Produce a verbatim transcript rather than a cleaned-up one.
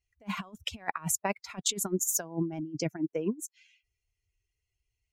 The healthcare aspect touches on so many different things.